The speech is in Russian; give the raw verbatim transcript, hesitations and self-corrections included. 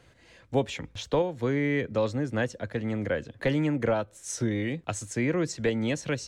В общем, что вы должны знать о Калининграде? Калининградцы ассоциируют себя не с Россией,